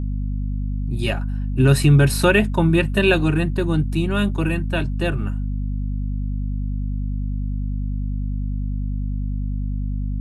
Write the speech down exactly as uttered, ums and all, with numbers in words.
Ya. Los inversores convierten la corriente continua en corriente alterna.